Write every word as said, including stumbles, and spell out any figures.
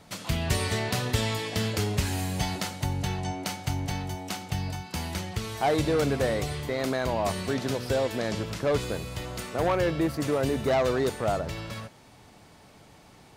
How you doing today? Dan Maniloff, Regional Sales Manager for Coachmen. And I want to introduce you to our new Galleria product.